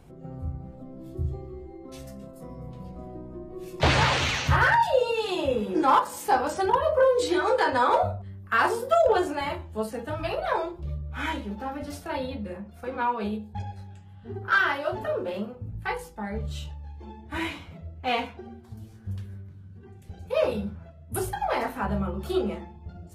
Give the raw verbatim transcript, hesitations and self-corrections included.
Ai! Nossa, você não olha pra onde anda, não? As duas, né? Você também não. Ai, eu tava distraída. Foi mal aí. Ah, eu também. Faz parte. Ai, é. Ei, você não é a fada maluquinha?